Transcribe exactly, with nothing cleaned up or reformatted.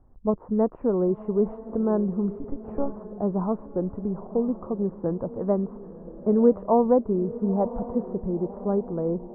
Most naturally, she wished the man whom she could trust as a husband to be wholly cognizant of events in which already he had participated slightly.